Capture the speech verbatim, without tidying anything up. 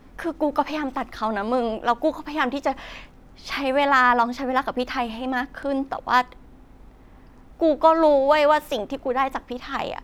คือกูก็พยายามตัดเขานะมึงแล้วกูก็พยายามที่จะใช้เวลาลองใช้เวลากับพี่ไทยให้มากขึ้นแต่ว่ากูก็รู้ไว้ว่าสิ่งที่กูได้จากพี่ไทยอ่ะ